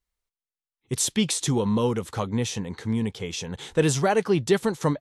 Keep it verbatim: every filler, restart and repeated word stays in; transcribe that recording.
It speaks to a mode of cognition and communication that is radically different from